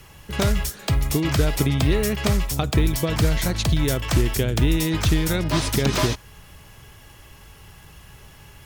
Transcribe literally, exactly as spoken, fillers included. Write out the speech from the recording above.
Куда приехал? Отель, багаж, очки, аптека. Вечером дискотека.